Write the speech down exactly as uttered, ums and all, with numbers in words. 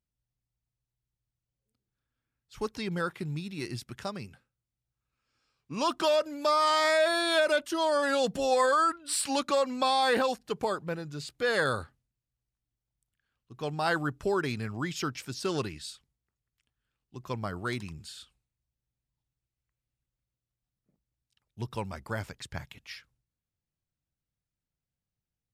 It's what the American media is becoming. Look on my editorial boards. Look on my health department in despair. Look on my reporting and research facilities. Look on my ratings. Look on my graphics package.